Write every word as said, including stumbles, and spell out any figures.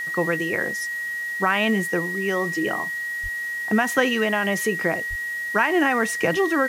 over the years. Ryan is the real deal. I must let you in on a secret. Ryan and I were scheduled to